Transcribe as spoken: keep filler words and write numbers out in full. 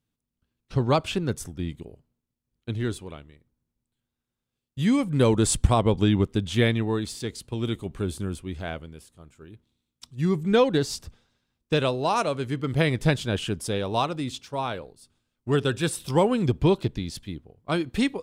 corruption that's legal. And here's what I mean. You have noticed probably with the January sixth political prisoners we have in this country, you have noticed that a lot of, if you've been paying attention, I should say, a lot of these trials where they're just throwing the book at these people. I mean, people,